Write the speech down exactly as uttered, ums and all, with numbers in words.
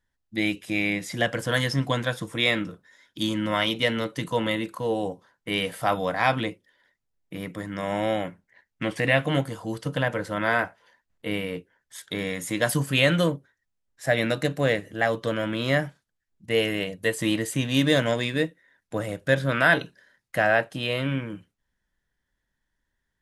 de que si la persona ya se encuentra sufriendo y no hay diagnóstico médico eh, favorable, eh, pues no, no sería como que justo que la persona eh, s- eh, siga sufriendo, sabiendo que pues la autonomía de decidir si vive o no vive, pues es personal. Cada quien